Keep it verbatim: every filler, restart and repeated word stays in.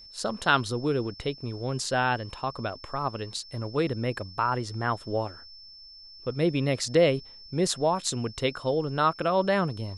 Sometimes the widow would take me one side and talk about Providence in a way to make a body's mouth water. But maybe next day, Miss Watson would take hold and knock it all down again.